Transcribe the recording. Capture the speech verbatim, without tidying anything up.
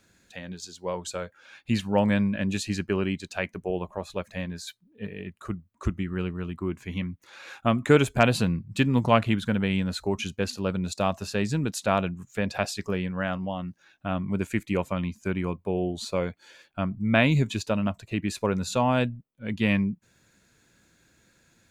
left-handers as well. So he's wrong, and, and just his ability to take the ball across left-handers, it could could be really, really good for him. Um, Curtis Patterson didn't look like he was going to be in the Scorchers' best eleven to start the season, but started fantastically in round one um, with a fifty off only thirty-odd balls. So um, may have just done enough to keep his spot in the side. Again,